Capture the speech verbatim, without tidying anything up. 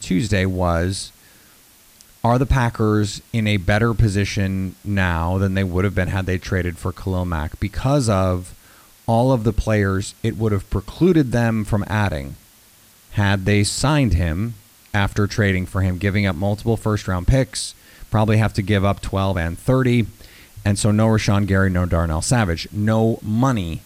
Tuesday was, are the Packers in a better position now than they would have been had they traded for Khalil Mack because of all of the players it would have precluded them from adding had they signed him after trading for him, giving up multiple first-round picks, probably have to give up twelve and thirty, and so no Rashawn Gary, no Darnell Savage, no money